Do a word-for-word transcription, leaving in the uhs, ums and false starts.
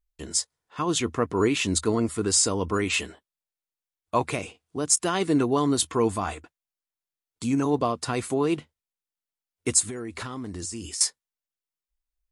How's your preparations going for this celebration? Okay, let's dive into Wellness Pro Vibe. Do you know about typhoid? It's a very common disease.